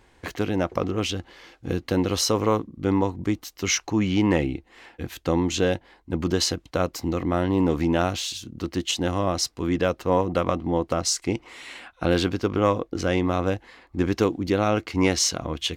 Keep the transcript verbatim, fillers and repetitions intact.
ktoré napadlo, že ten rozhovor by mohl být trošku jiný v tom, že nebude se ptát normální novinář dotyčného a zpovídat ho, dávat mu otázky, ale že by to bylo zajímavé, kdyby to udělal kněz a oček